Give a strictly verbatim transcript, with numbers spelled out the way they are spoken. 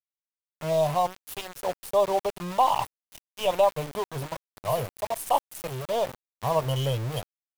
Eh, han finns också Robert Mack. Jävla en gubbe som har, ja, som har satt sig. Han har varit med länge.